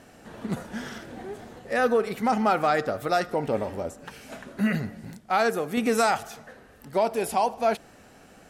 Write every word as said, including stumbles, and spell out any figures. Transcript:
Ja gut, ich mache mal weiter, vielleicht kommt da noch was. Also, wie gesagt, Gott ist Hauptwahrscheinlichkeit.